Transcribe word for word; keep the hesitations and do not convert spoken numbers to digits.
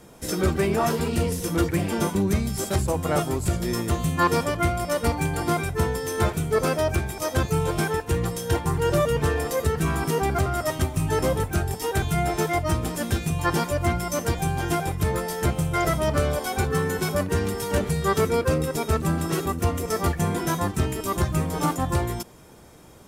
Isso, meu bem, olha isso, meu bem, tudo isso é só pra você.